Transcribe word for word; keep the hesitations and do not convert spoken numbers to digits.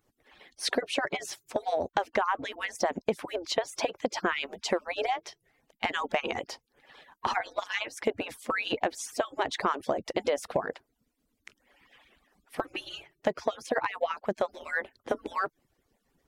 Scripture is full of godly wisdom if we just take the time to read it and obey it. Our lives could be free of so much conflict and discord. For me, the closer I walk with the Lord, the more